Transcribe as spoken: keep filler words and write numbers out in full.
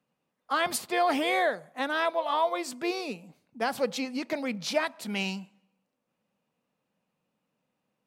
I'm still here, and I will always be. That's what Jesus, you can reject me,